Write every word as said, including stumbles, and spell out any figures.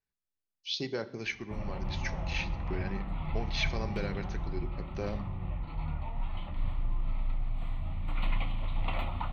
Şey bir arkadaş grubum vardı. Biz çok kişiydik böyle hani on kişi falan beraber takılıyorduk. Hatta